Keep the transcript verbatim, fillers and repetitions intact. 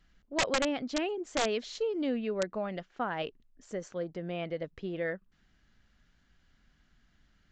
"What would Aunt Jane say if she knew you were going to fight?" Cecily demanded of Peter.